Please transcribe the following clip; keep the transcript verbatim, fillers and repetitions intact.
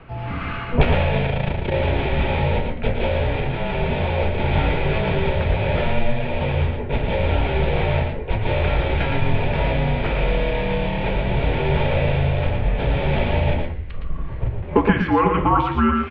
Okay, so out of the first riff,